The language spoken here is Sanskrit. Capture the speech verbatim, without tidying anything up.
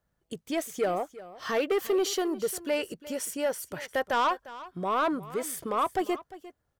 इत्यस्य है डेफिनिशन् डिस्प्ले इत्यस्य स्पष्टता मां विस्मापयत्।